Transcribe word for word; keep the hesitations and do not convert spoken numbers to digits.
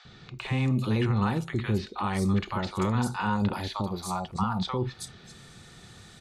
came later in life because I moved to Barcelona and I saw there was a lot of demand. So